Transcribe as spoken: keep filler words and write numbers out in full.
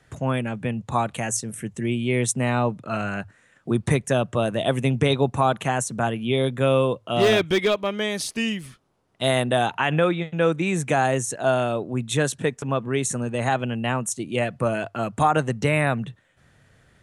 point. I've been podcasting for three years now. Uh, we picked up uh, the Everything Bagel podcast about a year ago. Uh, yeah, big up my man Steve. And uh, I know you know these guys. Uh, we just picked them up recently. They haven't announced it yet, but uh, Pot of the Damned